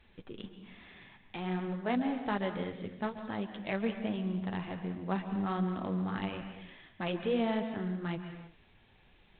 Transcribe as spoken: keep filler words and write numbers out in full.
And when I started this, it felt like everything that I had been working on, all my my ideas and my